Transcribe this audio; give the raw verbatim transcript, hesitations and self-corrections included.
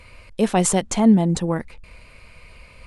If I set ten men to work,